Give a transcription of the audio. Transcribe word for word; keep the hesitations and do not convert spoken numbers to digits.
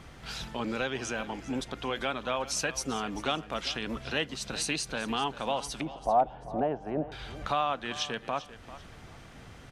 Un revīzijā mums par to ir gana daudz secinājumu, gan par šīm reģistra sistēmām, ka valsts vispār nezina, kādi ir šie pat